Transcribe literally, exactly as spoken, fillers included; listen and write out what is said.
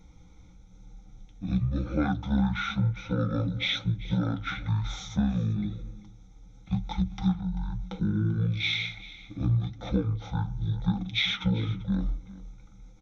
and the hydration products will gradually fill the capillary pores, and the comfort will get stronger.